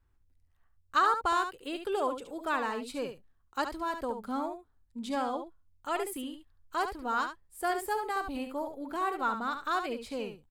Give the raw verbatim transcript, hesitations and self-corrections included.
આ પાક એકલો જ ઉગાડાય છે અથવા તો ઘઉં, જવ, અળસી અથવા સરસવના ભેગો ઉગાડવામાં આવે છે.